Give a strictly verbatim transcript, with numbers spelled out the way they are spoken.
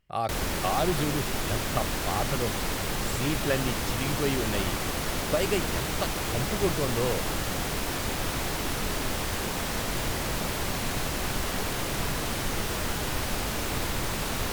ఆ కారు చూడు ఎంత పాతదో, సీట్లన్నీ చిరిగిపోయి ఉన్నాయి, పైగా ఎంత కంపు కొడుతోందో.